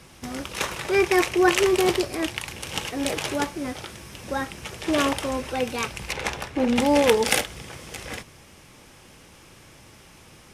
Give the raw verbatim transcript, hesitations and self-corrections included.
Ada kuahnya tadi. Ambil kuahnya. Kuah nongko pedas. Bumbu.